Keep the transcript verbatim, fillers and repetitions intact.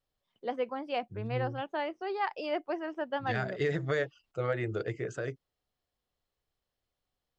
La secuencia es primero Mm, salsa de soya y después salsa ya, tamarindo. y después tamarindo. Es que, ¿sabes?